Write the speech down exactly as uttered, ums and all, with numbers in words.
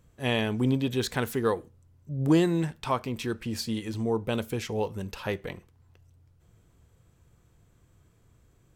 And we need to just kind of figure out when talking to your P C is more beneficial than typing.